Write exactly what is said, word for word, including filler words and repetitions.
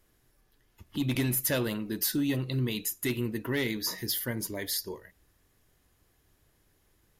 He begins telling the two young inmates digging the graves his friend's life story.